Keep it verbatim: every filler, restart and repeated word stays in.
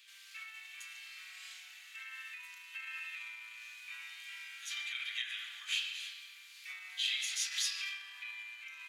As we come together to worship Jesus our Savior.